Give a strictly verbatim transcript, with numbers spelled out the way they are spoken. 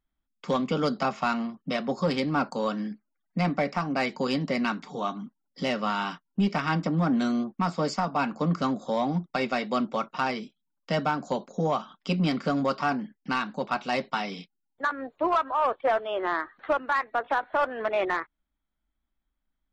ท่วมจนล้นตาฟังแบบบ่เคยเห็นมาก่อนแนมไปทางใดก็เห็นแต่น้ำท่วมและว่ามีทหารจำนวนหนึ่งมาช่วยชาวบ้านขนเครื่องของไปไว้บนปลอดภัยแต่บางครอบครัวเก็บเมียนเครื่องบ่ทันน้ำก็พัดไหลไปน้ำท่วมโอ้เที่ยวนี้น่ะท่วมบ้านประชาชนมานี่น่ะ